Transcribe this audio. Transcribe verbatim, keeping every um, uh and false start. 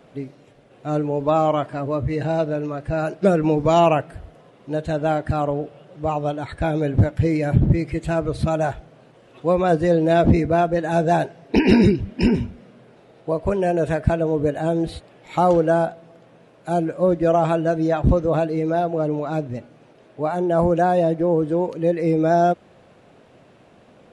المباركة وفي هذا المكان المبارك نتذاكر بعض الأحكام الفقهية في كتاب الصلاة، وما زلنا في باب الآذان. وكنا نتكلم بالأمس حول الأجرة الذي يأخذها الإمام والمؤذن، وأنه لا يجوز للإمام